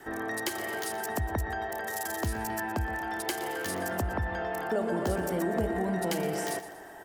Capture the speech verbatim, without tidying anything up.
locutor t v punto es